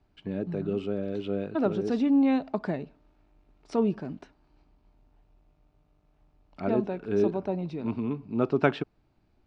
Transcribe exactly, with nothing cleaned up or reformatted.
nie? Mhm. Tego, że, że... No dobrze, jest... codziennie okej. Okay. Co weekend? Ale, Piątek, y sobota, niedziela. Y no to tak się